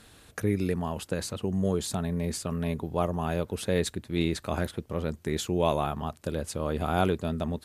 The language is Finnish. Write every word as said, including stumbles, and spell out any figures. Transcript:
grillimausteissa sun muissa, niin niissä on niin kuin varmaan joku seitsemänkymmentäviisi kahdeksankymmentä prosenttia suolaa, ja mä ajattelin, että se on ihan älytöntä, mutta